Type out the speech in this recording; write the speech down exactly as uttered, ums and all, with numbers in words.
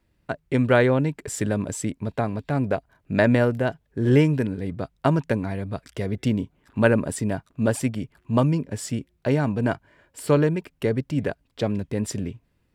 ꯏꯝꯕ꯭ꯔꯥꯏꯌꯣꯅꯤꯛ ꯁꯤꯂꯝ ꯑꯁꯤ ꯃꯇꯥꯡ ꯃꯇꯥꯡꯗ ꯃꯦꯝꯃꯦꯜꯗ ꯂꯦꯡꯗꯅ ꯂꯩꯕ ꯑꯃꯠꯇ ꯉꯥꯏꯔꯕ ꯀꯦꯚꯤꯇꯤꯅꯤ, ꯃꯔꯝ ꯑꯁꯤꯅ ꯃꯁꯤꯒꯤ ꯃꯃꯤꯡ ꯑꯁꯤ ꯑꯌꯥꯝꯕꯅ ꯁꯨꯂꯦꯃꯤꯛ ꯀꯦꯚꯤꯇꯤꯗ ꯆꯝꯅ ꯇꯦꯟꯁꯤꯜꯂꯤ꯫